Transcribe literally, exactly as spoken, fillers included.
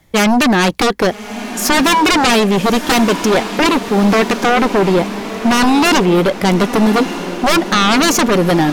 രണ്ട് നായ്ക്കൾക്ക് സ്വതന്ത്രമായി വിഹരിക്കാൻ പറ്റിയ ഒരു പൂന്തോട്ടത്തോടു കൂടിയ നല്ലൊരു വീട് കണ്ടെത്തുന്നതിൽ ഞാൻ ആവേശഭരിതനാണ്.